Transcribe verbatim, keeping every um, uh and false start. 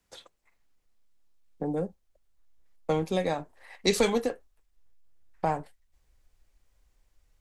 entendeu? Foi muito legal. E foi muito. Fala.